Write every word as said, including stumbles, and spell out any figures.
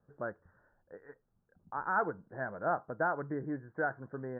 Like, it, I would ham it up, but that would be a huge distraction for me